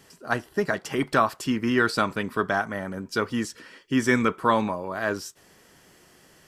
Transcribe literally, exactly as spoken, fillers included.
I think I taped off T V or something for Batman, and so he's he's in the promo as